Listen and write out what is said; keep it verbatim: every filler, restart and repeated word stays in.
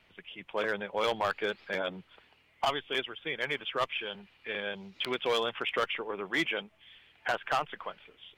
is a key player in the oil market. And obviously, as we're seeing, any disruption in to its oil infrastructure or the region has consequences.